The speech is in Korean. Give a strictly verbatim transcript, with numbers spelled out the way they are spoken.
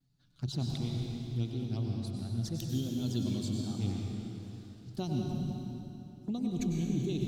같이 함께 이야기 나눠보겠습니다. 안녕하세요. 네, 안녕하세요. 반갑습니다. 예. 일단 호남이 부총리는 이게